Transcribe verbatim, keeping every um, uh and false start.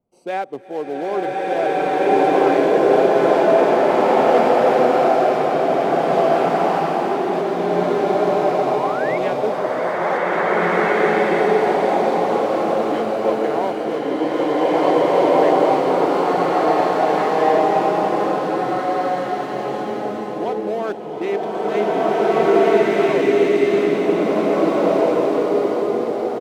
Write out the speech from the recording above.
Sat before the Lord and